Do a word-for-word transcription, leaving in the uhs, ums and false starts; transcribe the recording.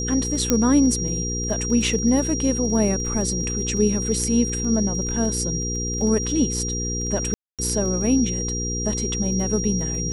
And this reminds me that we should never give away a present which we have received from another person, or at least that we should so arrange it that it may never be known.